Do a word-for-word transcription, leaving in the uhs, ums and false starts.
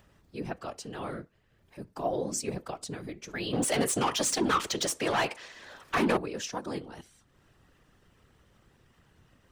You have got to know her goals. You have got to know her dreams. And it's not just enough to just be like, I know what you're struggling with.